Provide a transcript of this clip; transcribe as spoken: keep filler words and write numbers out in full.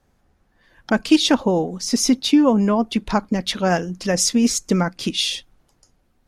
Markicher Höhe se situe au nord du parc naturel de la Suisse de Markich.